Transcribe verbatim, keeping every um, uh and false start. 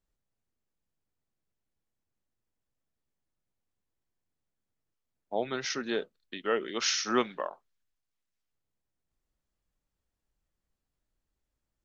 豪门世界里边有一个十人本儿，